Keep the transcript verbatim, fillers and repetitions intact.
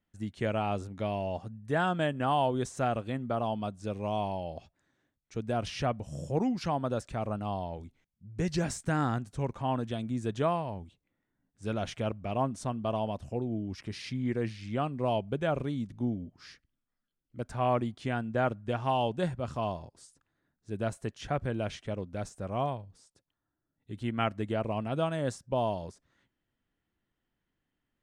نزدیک رزمگاه، دم نای سرغین برآمد ز راه. چو در شب خروش آمد از کرنای، بجستند ترکان جنگی ز جای. ز لشکر برانسان برآمد خروش، که شیر ژیان را بدرید گوش. به تاریکی اندر دهاده بخواست، ز دست چپ لشکر و دست راست. یکی مردگر را ندانست باز،